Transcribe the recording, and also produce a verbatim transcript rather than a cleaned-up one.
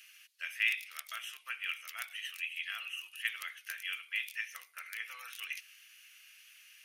De fet, la part superior de l'absis original s'observa exteriorment des del carrer de l'Església.